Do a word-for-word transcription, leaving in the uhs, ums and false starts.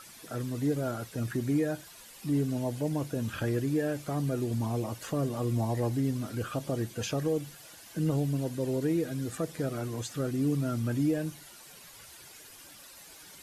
المديرة التنفيذية لمنظمة خيرية تعمل مع الأطفال المعرضين لخطر التشرد، إنه من الضروري أن يفكر الأستراليون مليا